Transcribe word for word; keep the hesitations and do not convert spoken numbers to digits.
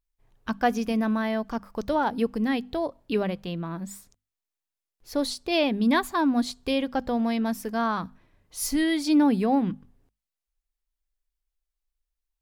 赤字で名前を書くことは良くないと言われています。そして皆さんも知っているかと思いますが、数字のよん。